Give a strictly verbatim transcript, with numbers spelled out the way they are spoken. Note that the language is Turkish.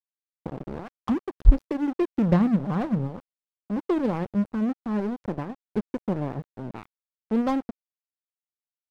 Ama keşfedilecek bir ben var mı? Bu sorular insanlık tarihi kadar eski sorular aslında. Bundan